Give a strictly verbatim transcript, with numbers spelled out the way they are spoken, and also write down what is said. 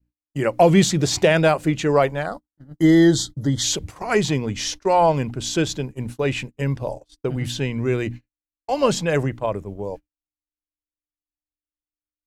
you know, obviously the standout feature right now mm-hmm. is the surprisingly strong and persistent inflation impulse that mm-hmm. we've seen really almost in every part of the world.